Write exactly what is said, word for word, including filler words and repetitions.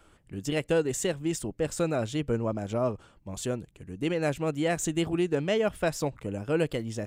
Le directeur des services aux personnes âgées, Benoît Major, mentionne que le déménagement d'hier s'est déroulé de meilleure façon que la relocalisation